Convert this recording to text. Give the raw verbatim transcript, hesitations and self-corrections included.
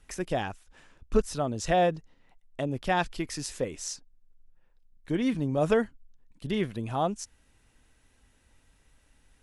the calf, puts it on his head, and the calf kicks his face. "Good evening, Mother." "Good evening, Hans."